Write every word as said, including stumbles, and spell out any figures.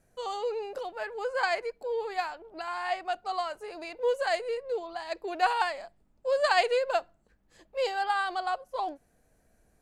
เขาเป็นผู้ชายที่กูอยากได้มาตลอดชีวิตผู้ชายที่ดูแลกูได้อะผู้ชายที่แบบมีเวลามารับส่ง